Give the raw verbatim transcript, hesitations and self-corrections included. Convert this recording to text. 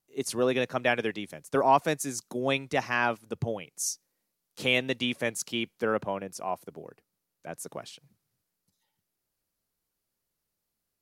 it's really going to come down to their defense. Their offense is going to have the points. Can the defense keep their opponents off the board? That's the question.